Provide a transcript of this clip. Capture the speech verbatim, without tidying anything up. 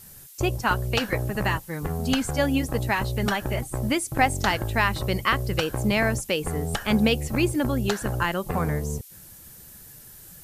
TikTok favorite for the bathroom. Do you still use the trash bin like this? This press-type trash bin activates narrow spaces and makes reasonable use of idle corners.